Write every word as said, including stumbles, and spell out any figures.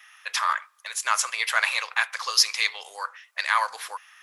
the time, and it's not something you're trying to handle at the closing table or an hour before